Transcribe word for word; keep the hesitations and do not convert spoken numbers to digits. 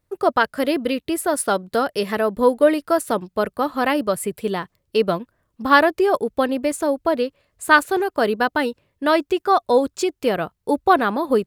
ଙ୍କ ପାଖରେ ବ୍ରିଟିଶ ଶବ୍ଦ ଏହାର ଭୌଗୋଳିକ ସମ୍ପର୍କ ହରାଇ ବସିଥିଲା ଏବଂ ଭାରତୀୟ ଉପନିବେଶ ଉପରେ ଶାସନ କରିବା ପାଇଁ ନୈତିକ ଔଚିତ୍ୟର ଉପନାମ ହୋଇ